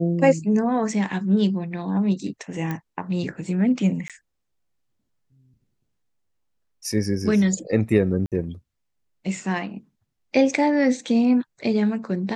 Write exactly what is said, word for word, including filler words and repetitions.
Pues no, o sea, amigo, no amiguito, o sea, amigo, ¿sí me entiendes? Sí, sí, sí, sí. Bueno, sí, Entiendo, entiendo. está bien. El caso es que ella me contaba